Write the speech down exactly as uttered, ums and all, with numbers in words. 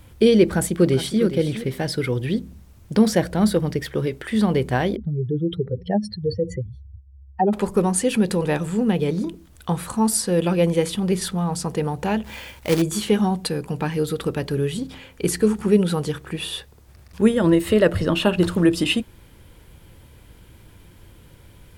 et les principaux défis auxquels il fait face aujourd'hui, dont certains seront explorés plus en détail dans les deux autres podcasts de cette série. Alors pour commencer, je me tourne vers vous, Magali. En France, l'organisation des soins en santé mentale, elle est différente comparée aux autres pathologies. Est-ce que vous pouvez nous en dire plus ? Oui, en effet, la prise en charge des troubles psychiques